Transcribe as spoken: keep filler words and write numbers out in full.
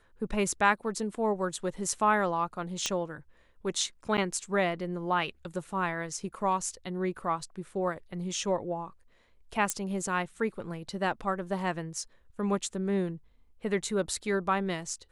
who paced backwards and forwards with his firelock on his shoulder, which glanced red in the light of the fire as he crossed and recrossed before it in his short walk, casting his eye frequently to that part of the heavens from which the moon, hitherto obscured by mist,